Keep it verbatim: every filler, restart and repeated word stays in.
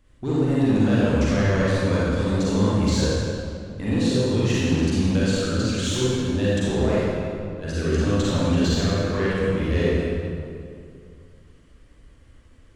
"We'll land in the meadow and try rising by the planes alone," he said. In this evolution, it would seem best for Mister Swift and Ned to alight, as there was no telling just how the craft would behave.